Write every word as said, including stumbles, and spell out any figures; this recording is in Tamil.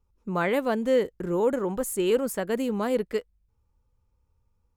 மழை வந்து ரோடு ரொம்ப சேரும் சகதியுமா இருக்கு.